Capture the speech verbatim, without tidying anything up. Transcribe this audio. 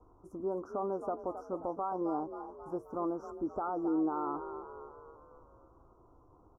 zwiększone zapotrzebowanie ze strony szpitali na